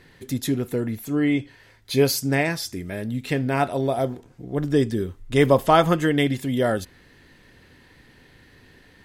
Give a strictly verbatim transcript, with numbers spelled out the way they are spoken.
fifty-two to thirty-three. Just nasty, man. You cannot allow. What did they do? Gave up five hundred eighty-three yards.